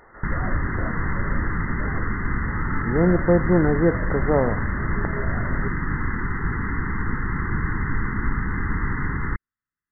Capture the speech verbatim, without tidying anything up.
Я не пойду наверх, сказала.